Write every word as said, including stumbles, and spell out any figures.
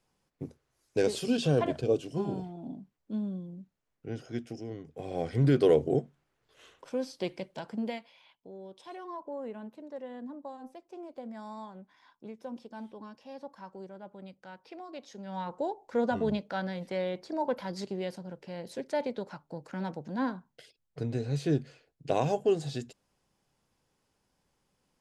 내가 그 술을 잘 촬영, 못해가지고 어, 음, 그래서 그게 조금 아, 힘들더라고. 그럴 수도 있겠다. 근데 뭐 촬영하고 이런 팀들은 한번 세팅이 되면 일정 기간 동안 계속 가고 이러다 보니까 팀워크가 중요하고 그러다 음. 보니까는 이제 팀워크를 다지기 위해서 그렇게 술자리도 갖고 그러나 보구나. 근데 사실 나하고는 사실